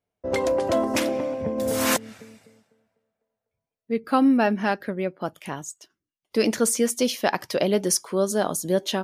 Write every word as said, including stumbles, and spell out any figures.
Willkommen beim Her Career Podcast. Du interessierst dich für aktuelle Diskurse aus Wirtschaft,